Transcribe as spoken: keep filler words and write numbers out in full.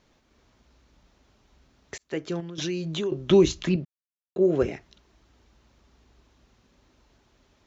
Кстати, он уже идет, дождь, ты б***ковая.